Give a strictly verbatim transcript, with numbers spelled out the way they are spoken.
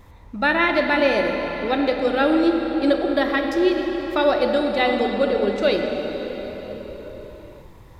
barade balere wonde ko rawni ina udda ha tiiɗi fawa e dow jayngol boɗewol coyi